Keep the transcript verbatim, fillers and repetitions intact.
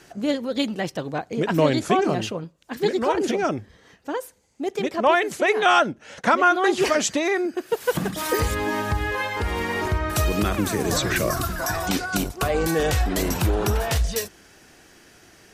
Wir reden gleich darüber. Mit Ach, neun wir Fingern. Ja schon. Ach, wir Mit neun Fingern. Schon. Was? Mit dem Mit neun Finger. Fingern. Kann Mit man nicht verstehen. Guten Abend, verehrte Zuschauer. Die, die eine Million.